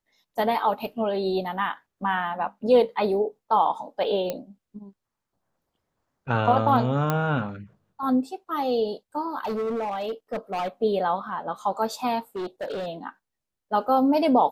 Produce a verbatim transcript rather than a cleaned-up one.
จะได้เอาเทคโนโลยีนั้นอะมาแบบยืดอายุต่อของตัวเองอ่เพราะตอนาตอนที่ไปก็อายุร้อยเกือบร้อยปีแล้วค่ะ แล้วเขาก็แช่ฟรีซตัวเองอะแล้วก็ไม่ได้บอก